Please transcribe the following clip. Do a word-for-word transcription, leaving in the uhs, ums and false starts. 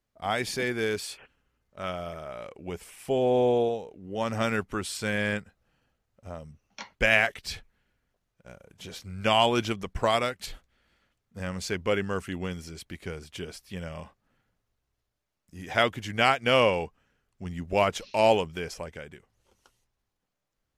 I say this uh, with full one hundred percent um, backed uh, just knowledge of the product. And I'm going to say Buddy Murphy wins this because just, you know, how could you not know when you watch all of this like I do?